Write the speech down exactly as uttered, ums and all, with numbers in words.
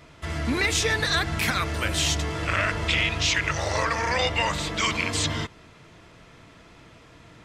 Mission accomplished. Attention all Robo students.